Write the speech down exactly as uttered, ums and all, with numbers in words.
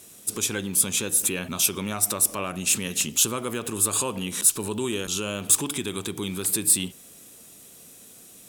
W bezpośrednim sąsiedztwie naszego miasta spalarni śmieci. Przewaga wiatrów zachodnich spowoduje, że skutki tego typu inwestycji